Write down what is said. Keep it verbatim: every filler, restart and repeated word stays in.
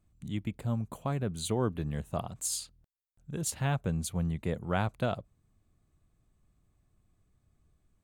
you become quite absorbed in your thoughts. This happens when you get wrapped up.